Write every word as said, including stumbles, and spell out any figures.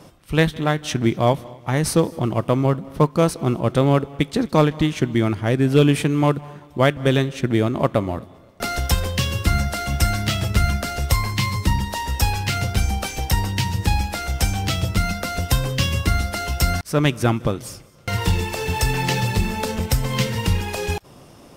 Flash light should be off. I S O on auto mode. Focus on auto mode. Picture quality should be on high resolution mode. White balance should be on auto mode. Some examples.